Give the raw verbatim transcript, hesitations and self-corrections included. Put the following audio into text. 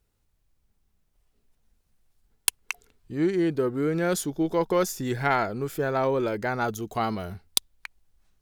U E W nye sukukɔkɔ si hea nufialawo le Ghana dukɔa me.